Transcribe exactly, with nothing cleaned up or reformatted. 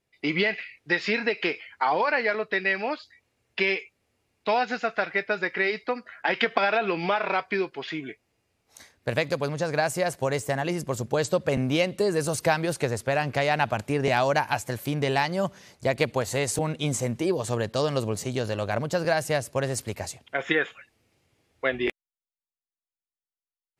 Y bien, decir de que ahora ya lo tenemos, que todas esas tarjetas de crédito hay que pagarlas lo más rápido posible. Perfecto, pues muchas gracias por este análisis, por supuesto, pendientes de esos cambios que se esperan que hayan a partir de ahora hasta el fin del año, ya que pues es un incentivo, sobre todo en los bolsillos del hogar. Muchas gracias por esa explicación. Así es. Buen día.